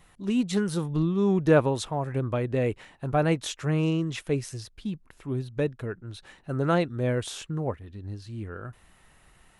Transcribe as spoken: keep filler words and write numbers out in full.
Legions of blue devils haunted him by day, and by night strange faces peeped through his bed curtains, and the nightmare snorted in his ear.